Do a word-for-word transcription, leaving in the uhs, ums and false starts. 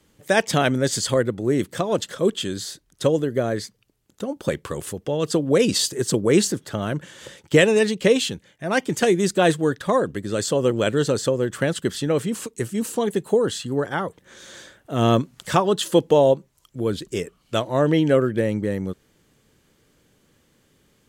At that time, and this is hard to believe, college coaches told their guys, don't play pro football. It's a waste. It's a waste of time. Get an education. And I can tell you these guys worked hard because I saw their letters. I saw their transcripts. You know, if you if you flunked the course, you were out. Um, college football was it. The Army Notre Dame game was